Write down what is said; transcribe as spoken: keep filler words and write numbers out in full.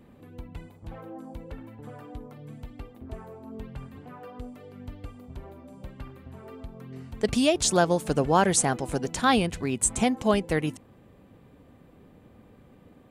The pH level for the water sample for the Tyant reads ten point three three.